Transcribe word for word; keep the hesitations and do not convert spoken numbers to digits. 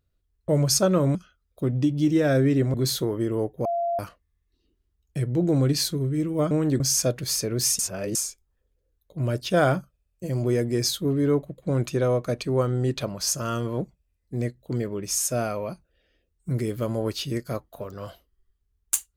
Omusana omu ku ddigiri abiri gusuubirwa okwaka. Ebbugumu lisuubirwa mungi ssatu Celsius. Ku makya embuyaga esuubirwa okukuntira wakati wa mita musanvu ne kkumi buli ssaawa ng'eva mu bukiikakkono.